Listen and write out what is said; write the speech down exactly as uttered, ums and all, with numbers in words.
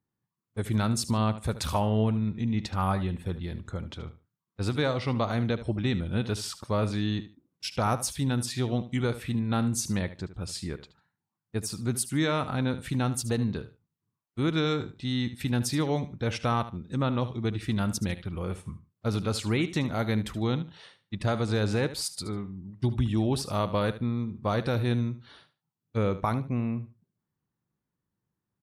der Finanzmarkt Vertrauen in Italien verlieren könnte. Da sind wir ja auch schon bei einem der Probleme, ne? Dass quasi Staatsfinanzierung über Finanzmärkte passiert. Jetzt willst du ja eine Finanzwende. Würde die Finanzierung der Staaten immer noch über die Finanzmärkte laufen? Also dass Ratingagenturen, die teilweise ja selbst äh, dubios arbeiten, weiterhin äh, Banken